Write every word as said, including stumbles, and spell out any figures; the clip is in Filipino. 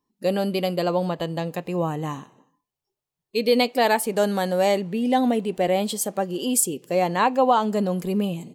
Ganon din ang dalawang matandang katiwala. Idineklara si Don Manuel bilang may diferensya sa pag-iisip kaya nagawa ang ganong krimen.